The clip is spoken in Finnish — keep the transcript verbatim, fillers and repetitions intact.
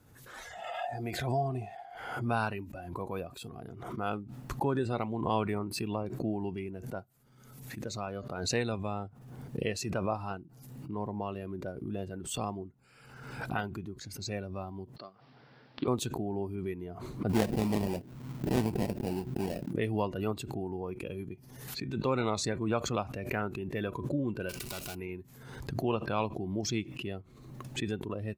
mikrofoni väärinpäin koko jakson ajan. Mä koitin saada mun audion sillä lailla kuuluviin, että siitä saa jotain selvää. Ei sitä vähän normaalia, mitä yleensä nyt saa mun änkytyksestä selvää, mutta Jontse kuuluu hyvin ja mä tiedän, että monelle ei huolta, Jontse kuuluu oikein hyvin. Sitten toinen asia, kun jakso lähtee käyntiin, teille, jotka kuuntelette tätä, niin te kuulette alkuun musiikkia, sitten tulee